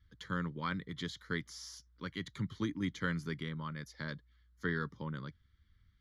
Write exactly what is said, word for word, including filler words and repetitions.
turn one, it just creates like it completely turns the game on its head for your opponent. Like